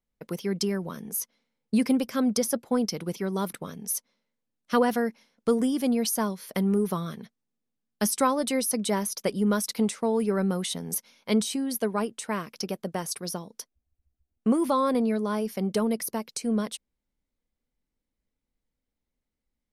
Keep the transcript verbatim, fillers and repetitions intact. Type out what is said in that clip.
with your dear ones. You can become disappointed with your loved ones. However, believe in yourself and move on. Astrologers suggest that you must control your emotions and choose the right track to get the best result. Move on in your life and don't expect too much.